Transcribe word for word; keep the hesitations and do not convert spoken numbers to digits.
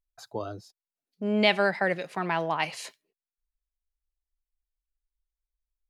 was? Never heard of it before in my life.